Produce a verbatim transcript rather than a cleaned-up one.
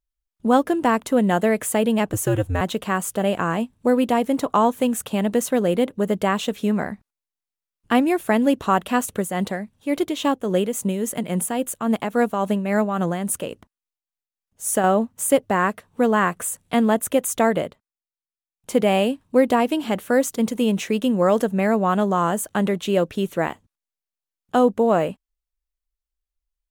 Welcome back to another exciting episode of Magicast dot A I, where we dive into all things cannabis-related with a dash of humor. I'm your friendly podcast presenter, here to dish out the latest news and insights on the ever-evolving marijuana landscape. So, sit back, relax, and let's get started. Today, we're diving headfirst into the intriguing world of marijuana laws under G O P threat. Oh boy.